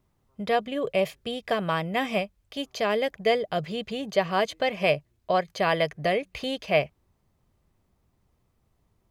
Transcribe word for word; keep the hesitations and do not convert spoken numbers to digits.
W F P का मानना है कि चालक दल अभी भी जहाज पर है और चालक दल ठीक है।